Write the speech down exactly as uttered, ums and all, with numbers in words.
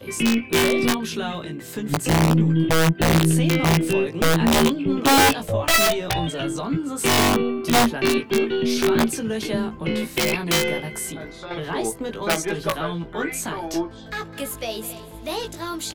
ist Weltraumschlau in fünfzehn Minuten. In zehn neuen Folgen erkunden und erforschen wir unser Sonnensystem, die Planeten, schwarze Löcher und ferne Galaxien. Reist mit uns durch Raum und Zeit. Abgespaced. Weltraumschlau.